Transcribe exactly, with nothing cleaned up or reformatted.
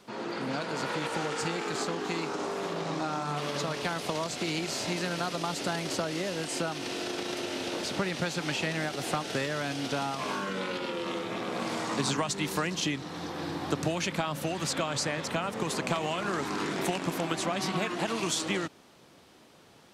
Yeah, there's a few forwards here. Kasuki, uh, sorry, Karen Filosky, he's he's in another Mustang. So yeah, that's um, it's a pretty impressive machinery up the front there. And uh, this is Rusty French in the Porsche car for the Sky Sands car. Of course, the co-owner of Ford Performance Racing had, had a little steer.